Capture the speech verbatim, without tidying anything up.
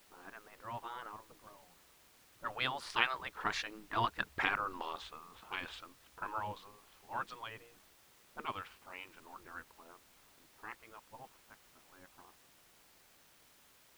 And they drove on out of the grove, their wheels silently crushing delicate patterned mosses, hyacinths, primroses, lords and ladies, and other strange and ordinary plants, and cracking up little sticks that lay across them.